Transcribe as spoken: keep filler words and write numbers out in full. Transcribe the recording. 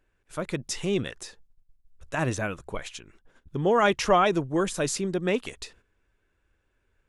If I could tame it, but that is out of the question. The more I try, the worse I seem to make it.